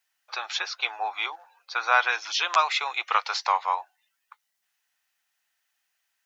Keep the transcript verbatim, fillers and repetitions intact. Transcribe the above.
O tym wszystkim mówił, Cezary zżymał się i protestował.